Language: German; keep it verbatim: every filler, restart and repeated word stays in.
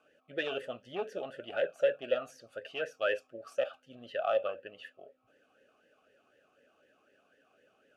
Über Ihre fundierte und für die Halbzeitbilanz zum Verkehrsweißbuch sachdienliche Arbeit bin ich froh.